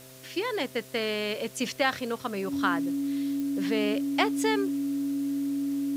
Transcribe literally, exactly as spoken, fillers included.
מאפיינת את, את צוותי החינוך המיוחד, ועצם